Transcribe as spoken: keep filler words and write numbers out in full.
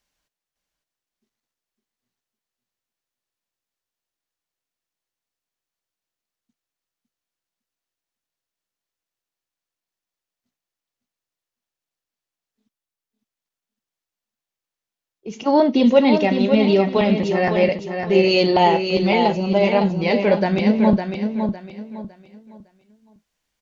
Es que hubo un tiempo en el que a mí me dio por empezar a ver de la Primera y la Segunda Guerra Mundial, pero también un montón